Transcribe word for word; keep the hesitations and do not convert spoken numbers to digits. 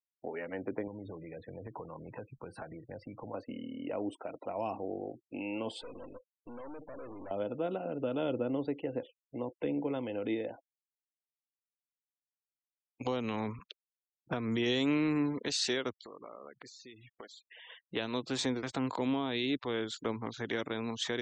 obviamente tengo mis obligaciones económicas y pues salirme así como así a buscar trabajo, no sé, no, no, no me parece. La verdad, la verdad, la verdad no sé qué hacer, no tengo la menor idea. Bueno, también es cierto, la verdad que sí, pues ya no te sientes tan cómodo ahí, pues lo mejor sería renunciar